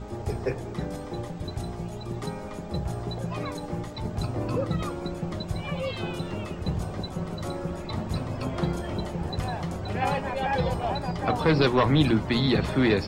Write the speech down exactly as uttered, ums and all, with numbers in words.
Après avoir mis le pays à feu et à